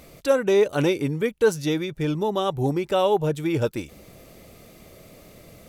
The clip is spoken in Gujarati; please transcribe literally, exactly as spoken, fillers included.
યસ્ટરડે અને ઇન્વિક્ટસ જેવી ફિલ્મોમાં ભૂમિકાઓ ભજવી હતી.